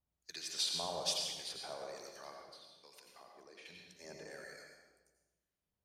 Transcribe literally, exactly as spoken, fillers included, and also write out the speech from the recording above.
It is the smallest municipality in the province, both in population and area.